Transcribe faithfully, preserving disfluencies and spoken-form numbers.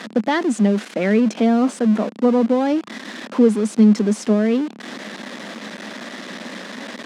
"But that is no fairy tale," said the little boy, who was listening to the story.